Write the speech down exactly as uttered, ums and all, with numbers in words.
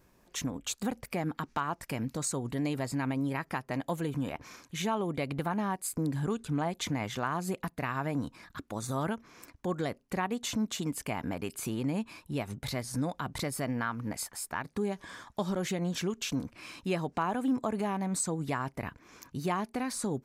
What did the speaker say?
Čtvrtkem a pátkem, to jsou dny ve znamení raka, ten ovlivňuje žaludek, dvanáctník, hruď, mléčné žlázy a trávení. A pozor, podle tradiční čínské medicíny je v březnu, a březen nám dnes startuje, ohrožený žlučník. Jeho párovým orgánem jsou játra. Játra jsou